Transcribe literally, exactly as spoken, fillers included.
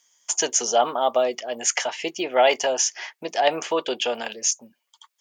Zusammenarbeit eines Graffiti-Writers mit einem Fotojournalisten.